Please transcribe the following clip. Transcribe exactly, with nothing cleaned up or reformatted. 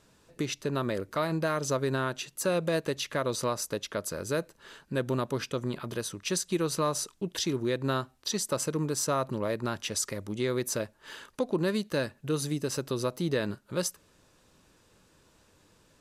Pište na mail kalendář zavináč c b tečka rozhlas tečka c z nebo na poštovní adresu Český rozhlas u Třílvu jedna tři set sedmdesát nula jedna České Budějovice. Pokud nevíte, dozvíte se to za týden ve